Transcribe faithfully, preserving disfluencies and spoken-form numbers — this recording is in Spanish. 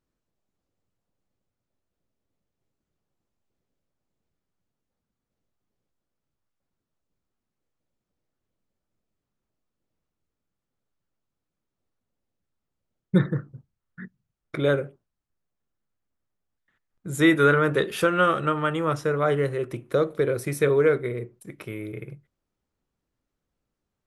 Claro. Sí, totalmente. Yo no, no me animo a hacer bailes de TikTok, pero sí seguro que, que